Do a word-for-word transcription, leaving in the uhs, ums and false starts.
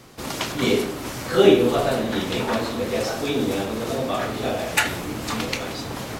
也可以的话，当然也没关系的，给他归你啊，或者帮我保留下来，也没有关系。